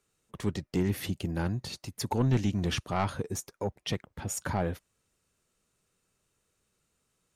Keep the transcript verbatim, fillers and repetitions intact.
wurde Delphi genannt, die zugrunde liegende Sprache ist Object Pascal.